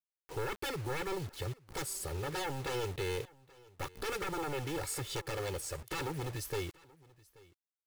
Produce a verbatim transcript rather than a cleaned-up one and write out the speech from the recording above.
Hotel గోడలు ఎంత సన్నగా ఉంటాయంటే పక్కన గదుల నుండి అసహ్యకరమైన శబ్దాలు వినిపిస్తాయి.